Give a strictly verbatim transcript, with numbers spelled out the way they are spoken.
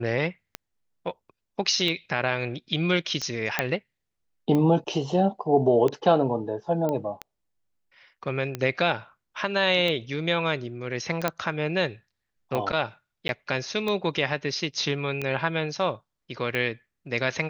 네. 어, 혹시 나랑 인물 퀴즈 할래? 인물 퀴즈? 그거 뭐 어떻게 하는 건데? 설명해봐. 그러면 내가 하나의 유명한 인물을 생각하면은 어, 너가 약간 스무고개 하듯이 질문을 하면서 이거를 내가